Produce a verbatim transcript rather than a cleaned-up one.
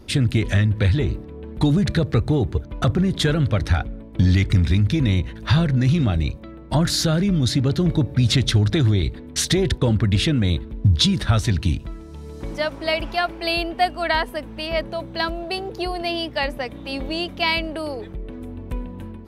के ऐन पहले कोविड का प्रकोप अपने चरम पर था, लेकिन रिंकी ने हार नहीं मानी और सारी मुसीबतों को पीछे छोड़ते हुए स्टेट कंपटीशन में जीत हासिल की। जब लड़कियां प्लेन तक उड़ा सकती है तो प्लम्बिंग क्यों नहीं कर सकती? We can do.